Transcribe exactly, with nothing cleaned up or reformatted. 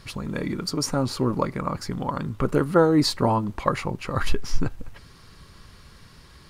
partially negative. So it sounds sort of like an oxymoron, but they're very strong partial charges.